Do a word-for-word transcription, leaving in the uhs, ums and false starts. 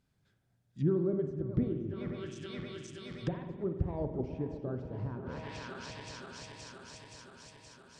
Your limits to be. That's when powerful shit starts to happen.